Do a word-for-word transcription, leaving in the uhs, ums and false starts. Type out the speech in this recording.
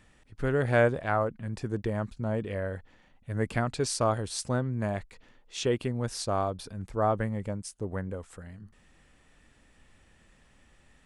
He put her head out into the damp night air, and the Countess saw her slim neck shaking with sobs and throbbing against the window frame.